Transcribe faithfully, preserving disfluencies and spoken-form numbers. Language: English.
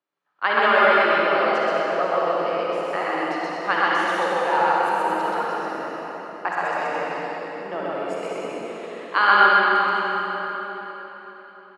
I know that you want to take a lot of things and kind of just talk about sometimes, I suppose, not always things. Um,